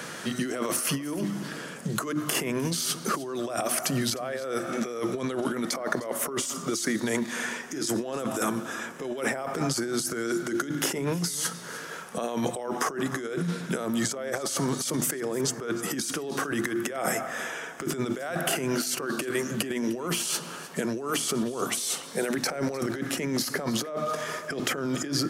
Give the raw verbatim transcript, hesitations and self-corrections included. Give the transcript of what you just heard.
You have a few good kings who are left. Uzziah, the one that we're going to talk about first this evening, is one of them. But what happens is the, the good kings um, are pretty good. Um, Uzziah has some, some failings, but he's still a pretty good guy. But then the bad kings start getting getting worse and worse and worse. And every time one of the good kings comes up, he'll turn